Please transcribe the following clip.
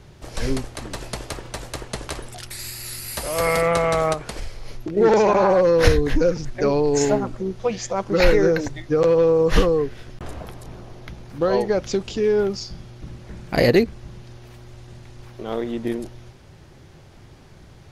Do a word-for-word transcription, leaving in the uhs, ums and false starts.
Uh, Whoa, that's dope. Stop, please stop. Bro, that's dope. Bro, oh. You got two kills. I do. No, you didn't.